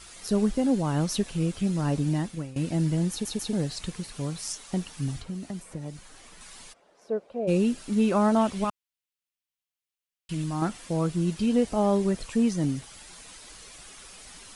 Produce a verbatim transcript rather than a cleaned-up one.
So within a while Sir Kay came riding that way, and then Sir Cyrus took his horse and met him and said, Sir Kay, ye are not wise, King Mark, for he dealeth all with treason.